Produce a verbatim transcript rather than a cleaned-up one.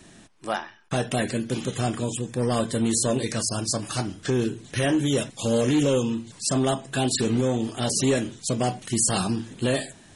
ว่าภายใต้การเป็นประธานของสปป.ลาวจะมีสองเอกสารสำคัญคือแผนเวียกขอริเริ่มสำหรับการเชื่อมโยงอาเซียนฉบับที่สามและ